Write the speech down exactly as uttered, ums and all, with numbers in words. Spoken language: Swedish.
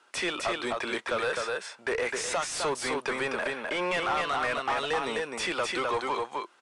till, till att du inte lyckades, lyckades. Det är exakt, exakt så du inte vinner. vinner. Ingen, Ingen annan är en anledning till att du gav upp.